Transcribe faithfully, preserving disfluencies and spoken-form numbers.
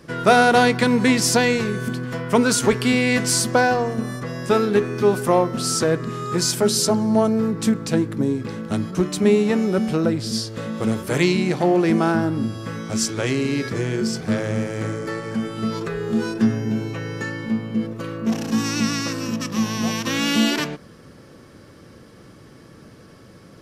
that I can be saved from this wicked spell. The little frog said, is for someone to take me and put me in the place where a very holy man has laid his head.